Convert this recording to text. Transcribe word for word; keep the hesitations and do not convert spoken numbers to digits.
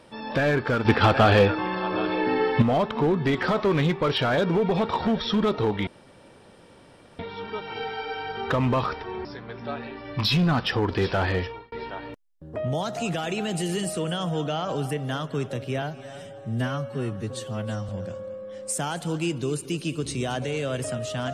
तैर कर दिखाता है। मौत को देखा तो नहीं, पर शायद वो बहुत खूबसूरत होगी। कमबख्त से मिलता है, जीना छोड़ देता है। मौत की गाड़ी में जिस दिन सोना होगा, उस दिन ना कोई तकिया ना कोई बिछौना होगा। साथ होगी दोस्ती की कुछ यादें और शमशान